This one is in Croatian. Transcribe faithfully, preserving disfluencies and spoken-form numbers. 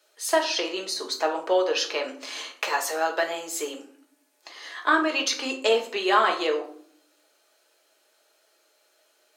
sa širim sustavom podrške, kazao Albanese. Američki F B I je u